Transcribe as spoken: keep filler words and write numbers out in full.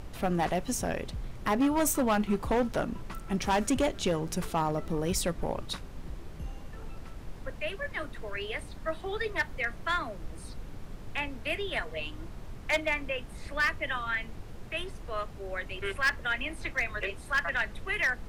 from that episode. Abby was the one who called them and tried to get Jill to file a police report. But they were notorious for holding up their phones and videoing, and then they'd slap it on Facebook, or they'd slap it on Instagram, or they'd slap it on Twitter,